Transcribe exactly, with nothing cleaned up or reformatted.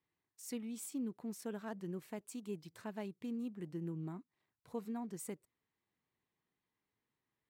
Celui-ci nous consolera de nos fatigues et du travail pénible de nos mains, provenant de cette